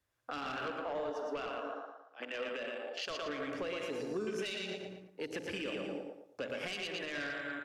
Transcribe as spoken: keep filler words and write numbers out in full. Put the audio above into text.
Uh, I hope all is well. I know that Sheltering in Place is losing its appeal, but hang in there.